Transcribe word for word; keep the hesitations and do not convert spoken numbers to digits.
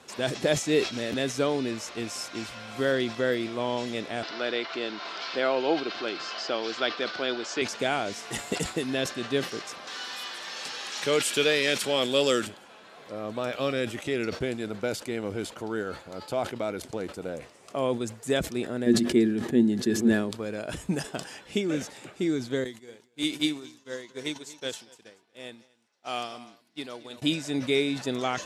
That, that's it, man. That zone is, is, is very, very long and athletic, and they're all over the place. So it's like they're playing with six guys, and that's the difference. Coach, today, Antoine Lillard, uh, my uneducated opinion, the best game of his career. Uh, talk about his play today. Oh, it was definitely uneducated opinion just now, but uh, nah, he was he was very good. He he was very good. He was special today, and um, you know, when he's engaged and locked